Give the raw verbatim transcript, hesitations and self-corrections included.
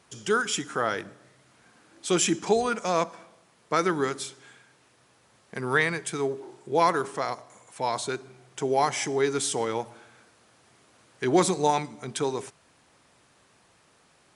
dirt, she cried. So she pulled it up by the roots and ran it to the water fa- faucet to wash away the soil. It wasn't long until the